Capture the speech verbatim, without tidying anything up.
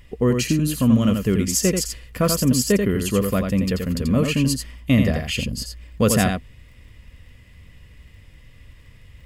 or choose from one of thirty-six custom stickers reflecting different emotions and actions. What's happening?